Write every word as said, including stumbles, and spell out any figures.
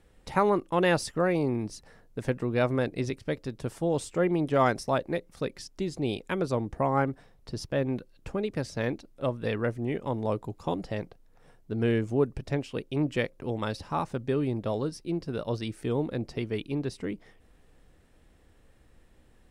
Talent on our screens. The federal government is expected to force streaming giants like Netflix, Disney, Amazon Prime to spend twenty percent of their revenue on local content. The move would potentially inject almost half a billion dollars into the Aussie film and T V industry,